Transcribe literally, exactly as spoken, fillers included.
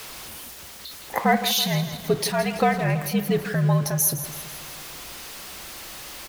Cruikshank, Botanic Garden actively promote and support